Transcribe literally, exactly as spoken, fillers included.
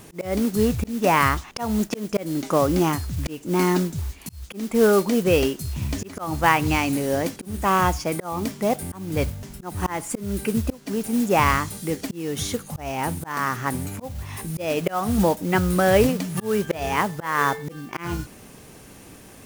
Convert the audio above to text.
đến quý thính giả trong chương trình Cổ nhạc Việt Nam. Kính thưa quý vị, chỉ còn vài ngày nữa chúng ta sẽ đón Tết âm lịch. Ngọc Hà xin kính chúc quý thính giả được nhiều sức khỏe và hạnh phúc để đón một năm mới vui vẻ và bình an.